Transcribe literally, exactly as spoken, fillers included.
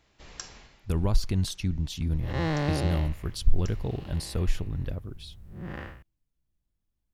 The Ruskin Students' Union is known for its political and social endeavors.